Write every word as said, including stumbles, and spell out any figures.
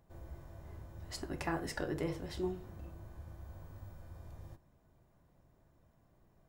It's not the cat that's got the death wish, Mum.